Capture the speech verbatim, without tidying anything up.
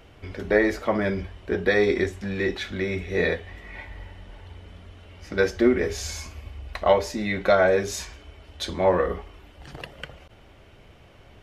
Today's coming. The day is literally here. So let's do this. I'll see you guys tomorrow.